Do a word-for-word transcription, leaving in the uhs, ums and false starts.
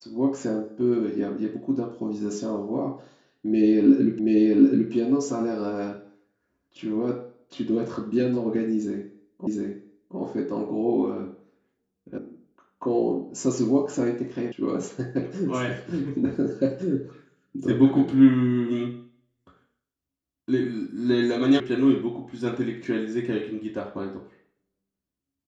Tu vois que c'est un peu, il y a, il y a beaucoup d'improvisation à voir, mais, le, mais le le piano, ça a l'air, euh, tu vois, tu dois être bien organisé. En fait, en gros, euh, quand ça se voit que ça a été créé, tu vois. Ouais, c'est Donc, beaucoup euh, plus... les- les- la manière du piano est beaucoup plus intellectualisée qu'avec une guitare, par exemple.